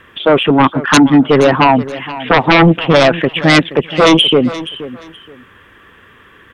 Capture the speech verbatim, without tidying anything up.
social worker comes into their home for home care, for transportation,